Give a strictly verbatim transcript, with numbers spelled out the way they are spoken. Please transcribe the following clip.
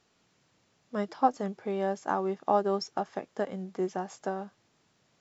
my thoughts and prayers are with all those affected in disaster